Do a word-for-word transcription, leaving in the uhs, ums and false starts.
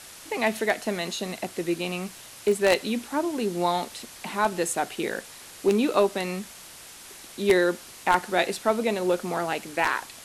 thing I forgot to mention at the beginning is that you probably won't have this up here. When you open your Acrobat, it's probably going to look more like that.